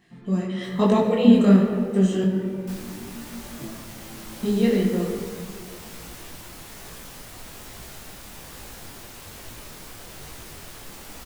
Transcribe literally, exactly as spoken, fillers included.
对，然后包括另一个就是黑夜的一个，